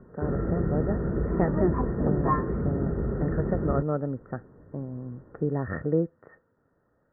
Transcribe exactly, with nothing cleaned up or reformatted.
טוב, כן, לא יודעת. כן, כן. אני חושבת מאוד מאוד אמיצה. כי להחליט